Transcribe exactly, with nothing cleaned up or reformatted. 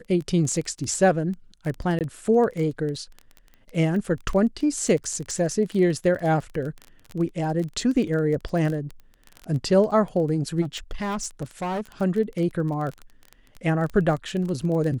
eighteen sixty-seven, I planted four acres, and for twenty-six successive years thereafter, we added to the area planted until our holdings reached past the five hundred acre mark and our production was more than